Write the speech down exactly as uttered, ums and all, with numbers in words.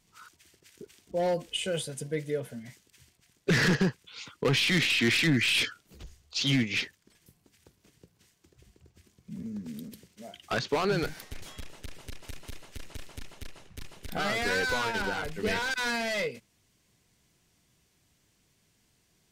Well, shush, that's a big deal for me. Well, shush, shush, shush. It's huge. Mm, I spawned in... Oh, oh great, Bonnie's after me. Die!